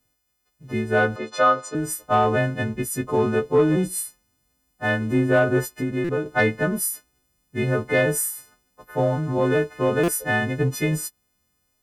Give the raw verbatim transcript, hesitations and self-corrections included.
These are the chances uh, when N P C call the police, and these are the stealable items. We have cash, phone, wallet, products, and even chains.